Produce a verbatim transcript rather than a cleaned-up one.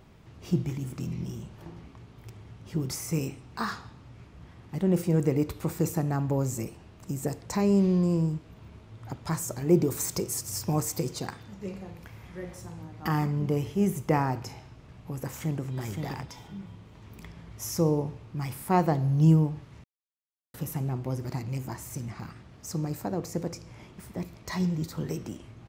he believed in me. He would say, ah, I don't know if you know the late Professor Namboze. He's a tiny, a, person, a lady of sta small stature. I think I've read somewhere about And uh, his dad was a friend of my friend. dad. Mm. So my father knew Professor Namboze, but I'd never seen her. So my father would say, but if that tiny little lady